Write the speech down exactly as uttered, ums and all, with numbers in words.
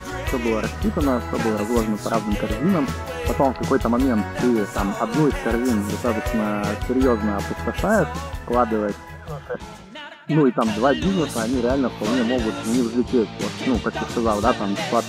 все было рассчитано, все было разложено по разным корзинам. Потом в какой-то момент ты там одну из корзин достаточно серьезно опустошаешь, складываешь. Ну и там два бизнеса, они реально вполне могут не взлететь. Вот, ну, как ты сказал, да, там склад